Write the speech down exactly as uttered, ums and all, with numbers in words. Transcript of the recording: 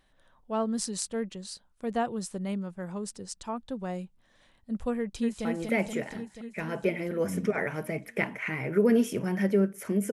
while Missus Sturgis, for that was the name of her hostess, talked away and put her teeth in. 你再卷，然后变成一个螺丝转，然后再擀开。如果你喜欢它就层次